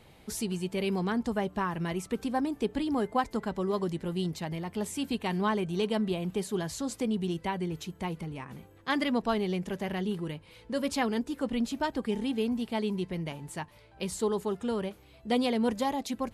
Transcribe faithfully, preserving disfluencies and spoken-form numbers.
Visiteremo Mantova e Parma, rispettivamente primo e quarto capoluogo di provincia nella classifica annuale di Legambiente sulla sostenibilità delle città italiane. Andremo poi nell'entroterra ligure, dove c'è un antico principato che rivendica l'indipendenza. È solo folklore? Daniele Morgera ci porterà